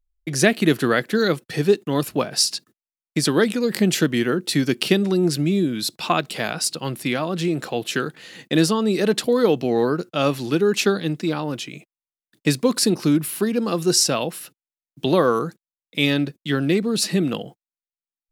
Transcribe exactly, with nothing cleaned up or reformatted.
Executive Director of Pivot Northwest. He's a regular contributor to the Kindling's Muse podcast on theology and culture and is on the editorial board of Literature and Theology. His books include Freedom of the Self, Blur, and Your Neighbor's Hymnal.